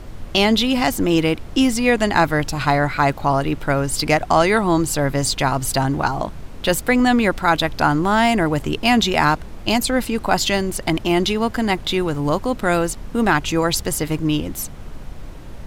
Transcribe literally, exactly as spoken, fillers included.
Angie has made it easier than ever to hire high-quality pros to get all your home service jobs done well. Just bring them your project online or with the Angie app, answer a few questions, and Angie will connect you with local pros who match your specific needs.